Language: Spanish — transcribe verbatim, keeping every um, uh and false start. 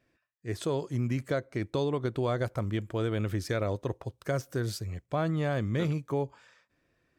Eso indica que todo lo que tú hagas también puede beneficiar a otros podcasters en España, en México.